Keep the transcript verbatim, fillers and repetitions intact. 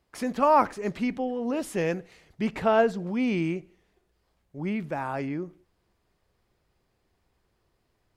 and talks, and people will listen because we, we value